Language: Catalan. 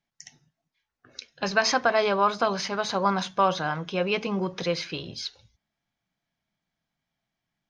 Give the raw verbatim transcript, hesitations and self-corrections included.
Es va separar llavors de la seva segona esposa, amb qui havia tingut tres fills.